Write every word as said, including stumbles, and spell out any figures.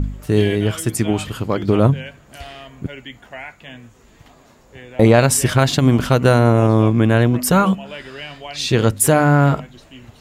יחסי ציבור של חברה גדולה. היה לה שיחה שם עם אחד המנהלי מוצר, שרצה